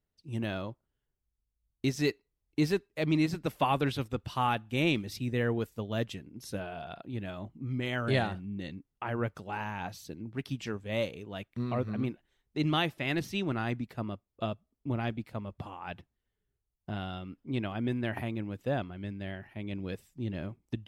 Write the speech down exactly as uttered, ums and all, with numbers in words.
You know, is it, is it, I mean, is it the Fathers of the Pod game? Is he there with the legends, uh, you know, Marin yeah. and Ira Glass and Ricky Gervais? Like, mm-hmm. are, I mean, in my fantasy, when I become a, a when I become a pod, um, you know, I'm in there hanging with them. I'm in there hanging with, you know, the